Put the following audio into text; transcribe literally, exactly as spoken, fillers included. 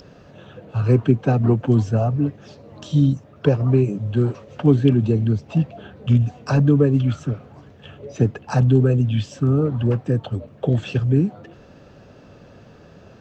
répétable, opposable, qui permet de poser le diagnostic d'une anomalie du sein. Cette anomalie du sein doit être confirmée